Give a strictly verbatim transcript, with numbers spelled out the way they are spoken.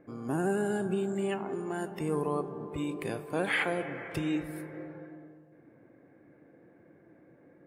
ما بنعمة ربك فحدث.